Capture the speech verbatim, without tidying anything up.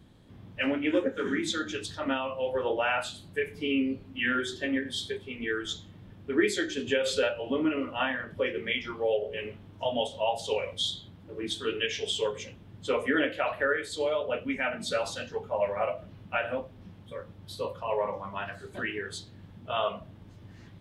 And when you look at the research that's come out over the last fifteen years, ten years, fifteen years, the research suggests that aluminum and iron play the major role in almost all soils, at least for initial sorption. So if you're in a calcareous soil, like we have in South Central Colorado, Idaho, sorry, still have Colorado on my mind after three years. Um,